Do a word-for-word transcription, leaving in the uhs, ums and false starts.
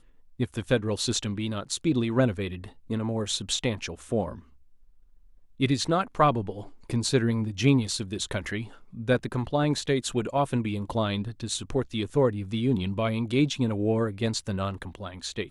if the federal system be not speedily renovated in a more substantial form. It is not probable, considering the genius of this country, that the complying states would often be inclined to support the authority of the Union by engaging in a war against the non-complying states.